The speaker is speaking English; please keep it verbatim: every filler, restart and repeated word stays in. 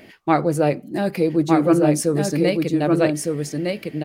Mark was like, okay, would you Mark run around like, Silverstone okay, naked? And I was like, Silverstone naked.